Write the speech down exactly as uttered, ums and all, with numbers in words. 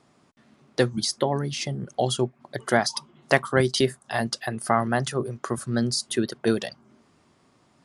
The restoration also addressed decorative and environmental improvements to the building.